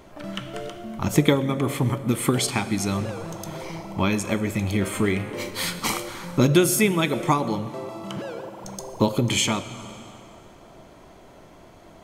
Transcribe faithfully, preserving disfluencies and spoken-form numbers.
I think I remember from the first Happy Zone. Why is everything here free? That does seem like a problem. Welcome to shop